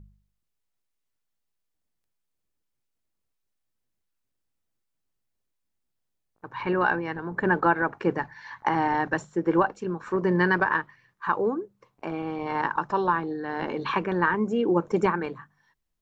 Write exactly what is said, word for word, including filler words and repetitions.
طب حلو قوي، انا ممكن اجرب كده. آه بس دلوقتي المفروض ان انا بقى هقوم آه اطلع ال- الحاجة اللي عندي وابتدي اعملها.